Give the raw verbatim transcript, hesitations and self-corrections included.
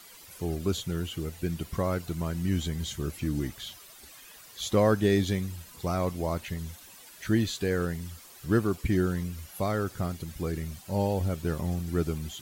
full of listeners who have been deprived of my musings for a few weeks. Stargazing, cloud watching, tree staring, river peering, fire contemplating, all have their own rhythms